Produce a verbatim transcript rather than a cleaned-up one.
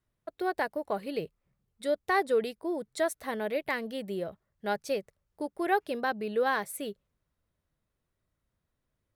ମତୁଆ ତାକୁ କହିଲେ, ଜୋତା ଯୋଡ଼ିକୁ ଉଚ୍ଚସ୍ଥାନରେ ଟାଙ୍ଗିଦିଅ, ନଚେତ୍ କୁକୁର କିମ୍ବା ବିଲୁଆ ଆସି